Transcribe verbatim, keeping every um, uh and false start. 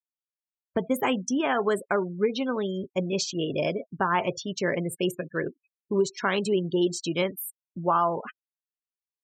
But this idea was originally initiated by a teacher in this Facebook group who was trying to engage students while